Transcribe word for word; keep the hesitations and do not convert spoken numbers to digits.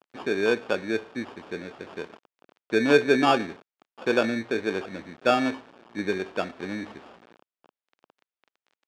esta diez que no es ese, que no es de nadie, solamente es de los mexicanos y de los canadienses.